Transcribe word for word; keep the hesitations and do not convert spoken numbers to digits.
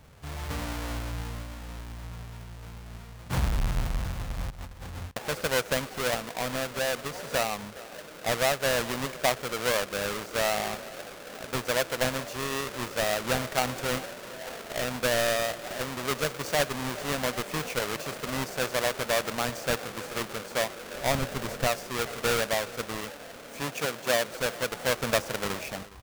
First of all, thank you. I'm honored. Uh, this is um, a rather unique part of the world. There is uh, there's a lot of energy. It's a young country, and uh, and we're just beside the Museum of the Future, which is, to me, says a lot about the mindset of this region. So, honored to discuss here today about uh, the future of jobs uh, for the fourth industrial revolution.